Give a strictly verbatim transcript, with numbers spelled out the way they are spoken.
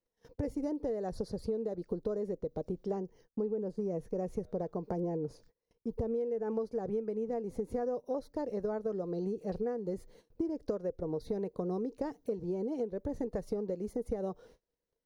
presidente de la Asociación de Avicultores de Tepatitlán. Muy buenos días, gracias por acompañarnos. Y también le damos la bienvenida al licenciado Óscar Eduardo Lomelí Hernández, director de Promoción Económica. Él viene en representación del licenciado